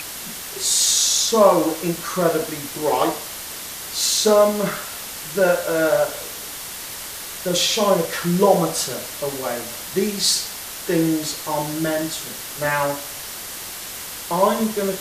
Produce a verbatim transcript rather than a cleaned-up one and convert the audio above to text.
so incredibly bright. Some that uh, they'll shine a kilometre away. These things are mental. Now, I'm going to